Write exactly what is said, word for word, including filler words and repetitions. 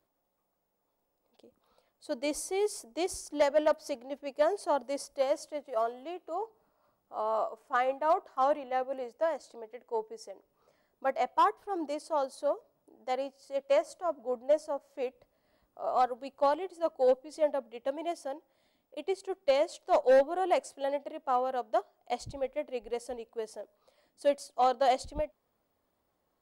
Okay. So, this is this level of significance or this test is only to uh, find out how reliable is the estimated coefficient. But apart from this also there is a test of goodness of fit uh, or we call it the coefficient of determination. It is to test the overall explanatory power of the estimated regression equation. So, it is or the estimate